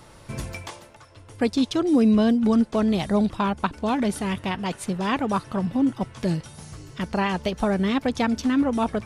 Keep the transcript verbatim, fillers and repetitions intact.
ប្រជាជន មួយម៉ឺនបួនពាន់ នាក់រងផលប៉ះពាល់ដោយសារការដាច់សេវារបស់ក្រុមហ៊ុន Optus អត្រាអតិផរណាប្រចាំឆ្នាំរបស់